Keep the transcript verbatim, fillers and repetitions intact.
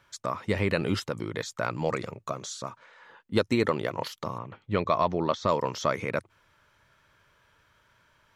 ja heidän ystävyydestään Morian kanssa ja tiedonjanostaan, jonka avulla Sauron sai heidät